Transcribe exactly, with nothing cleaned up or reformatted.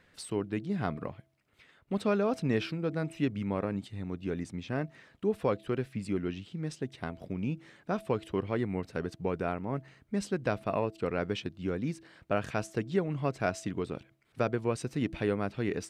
افسردگی همراهه. مطالعات نشون دادن توی بیمارانی که همودیالیز میشن دو فاکتور فیزیولوژیکی مثل کمخونی و فاکتورهای مرتبط با درمان مثل دفعات یا روش دیالیز بر خستگی اونها تأثیر گذاره و به واسطه پیامدهای